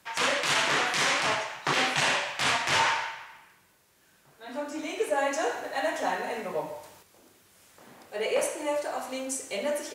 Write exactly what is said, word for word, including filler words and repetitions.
Und dann kommt die linke Seite mit einer kleinen Änderung. Bei der ersten Hälfte auf links ändert sich